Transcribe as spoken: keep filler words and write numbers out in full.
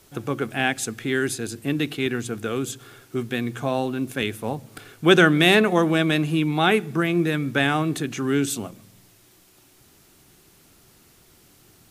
The book of Acts appears as indicators of those who've been called and faithful. Whether men or women, he might bring them bound to Jerusalem.